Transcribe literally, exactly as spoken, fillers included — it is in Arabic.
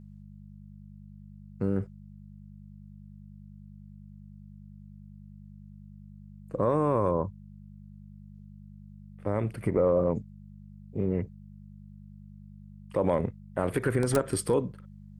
مم. اه، فهمتك يبقى. مم. طبعا. على فكرة في ناس بقى بتصطاد